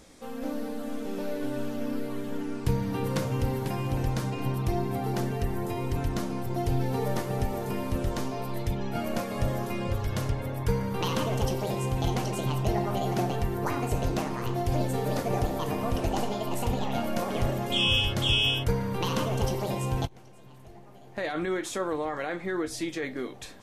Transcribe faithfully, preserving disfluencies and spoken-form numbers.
Hey, I'm New Age Server Alarm, and I'm here with C J Goot.